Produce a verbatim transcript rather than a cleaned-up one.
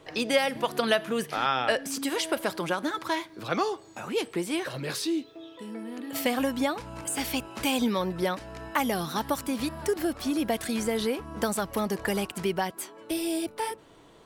Idéal pour tondre la pelouse. Ah. Euh, si tu veux, je peux faire ton jardin après. Vraiment? Ah oui, avec plaisir. Oh, merci. Faire le bien, ça fait tellement de bien. Alors, rapportez vite toutes vos piles et batteries usagées dans un point de collecte Bébat. Bébat.